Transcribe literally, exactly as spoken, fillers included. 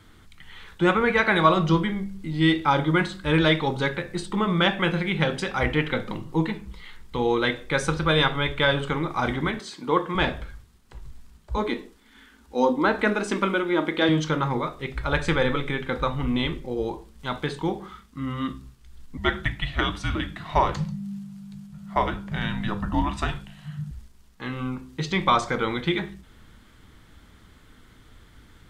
तो यहाँ पे मैं क्या करने वाला हूँ, जो भी ये आर्ग्यूमेंट्स एरे लाइक ऑब्जेक्ट है इसको मैं मैप मेथड की हेल्प से आइटरेट करता हूँ। ओके, तो लाइक कैसे, सबसे पहले यहाँ पे मैं क्या यूज करूंगा, आर्ग्यूमेंट्स डॉट मैप। ओके, और मैप के अंदर सिंपल मेरे को यहाँ पे क्या यूज करना होगा, एक अलग से वेरिएबल क्रिएट करता हूँ नेम, और यहाँ पे इसको बैकटिक की हेल्प से लाइक हाय हाय एंड यहाँ पे dollar sign and string pass कर रहे होंगे। ठीक है,